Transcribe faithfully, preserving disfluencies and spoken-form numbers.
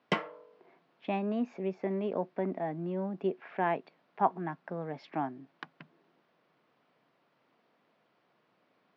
Janice recently opened a new deep-fried pork knuckle restaurant.